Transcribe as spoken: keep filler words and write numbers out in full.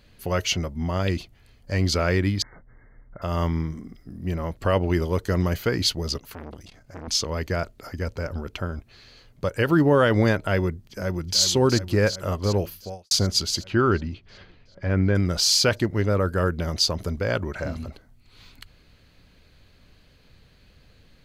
reflection of my anxieties. Um, you know, probably the look on my face wasn't friendly, and so I got I got that in return. But everywhere I went, I would I would sort of get a little false sense of security, and then the second we let our guard down, something bad would happen.